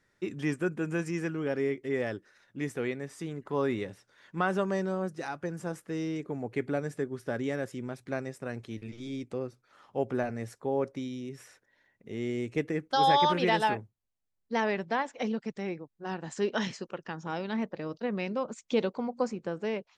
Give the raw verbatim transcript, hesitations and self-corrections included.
Y listo, entonces sí es el lugar i- ideal. Listo, vienes cinco días. Más o menos, ¿ya pensaste como qué planes te gustarían? Así más planes tranquilitos o planes cotis. Eh, ¿qué te, o sea, ¿qué No, mira, prefieres la, tú? la verdad es, es lo que te digo. La verdad, estoy ay, súper cansada de un ajetreo tremendo. Quiero como cositas de